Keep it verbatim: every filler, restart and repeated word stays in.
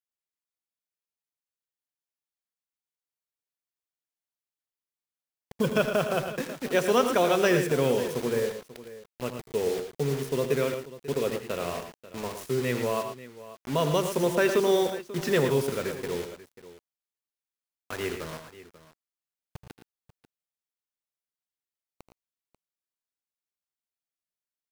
いや、育つか分かんないですけど、そこで、そこでまあ、ちょっと小麦育てることができたら、まあ、数年は、まあ、まずその最初のいちねんをどうするかですけど、ありえるかな、ありえるかな。